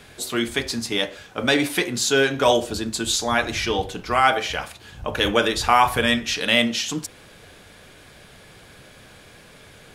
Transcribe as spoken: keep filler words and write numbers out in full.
through fittings here of maybe fitting certain golfers into slightly shorter driver shaft. Okay, whether it's half an inch, an inch, something.